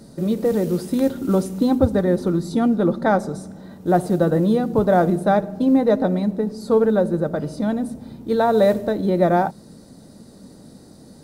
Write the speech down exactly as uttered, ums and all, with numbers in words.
Permite reducir los tiempos de resolución de los casos. La ciudadanía podrá avisar inmediatamente sobre las desapariciones y la alerta llegará